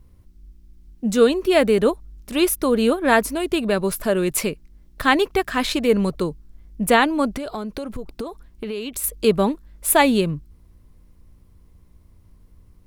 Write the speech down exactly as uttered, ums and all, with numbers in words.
জৈন্তিয়াদেরও ত্রিস্তরীয় রাজনৈতিক ব্যবস্থা রয়েছে, খানিকটা খাসিদের মতো, যার মধ্যে অন্তর্ভুক্ত রেইডস এবং সাইয়েম।